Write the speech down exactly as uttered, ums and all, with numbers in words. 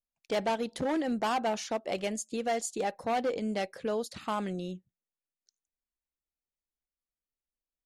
Der Bariton im Barbershop ergänzt jeweils die Akkorde in der Closed Harmony.